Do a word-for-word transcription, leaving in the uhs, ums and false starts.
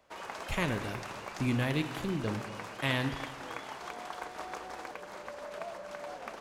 Canada, the United Kingdom, and